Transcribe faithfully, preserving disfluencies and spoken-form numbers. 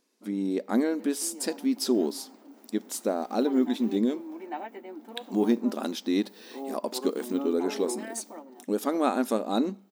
Wie Angeln bis Z wie Zoos gibt es da alle möglichen Dinge, wo hinten dran steht, ja, ob es geöffnet oder geschlossen ist. Und wir fangen mal einfach an